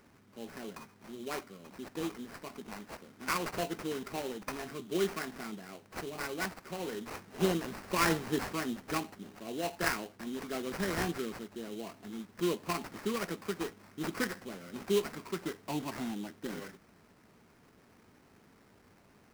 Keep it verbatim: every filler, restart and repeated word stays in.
Okay, the white girl, this date in fucking Mexico. I was talking to her in college, and then her boyfriend found out. So when I left college, him and five of his friends jumped me. So I walked out, and the guy goes, hey, Andrew. I was like, yeah, what? And he threw a punch. He threw it like a cricket. He's a cricket player, and he threw it like a cricket overhand like this.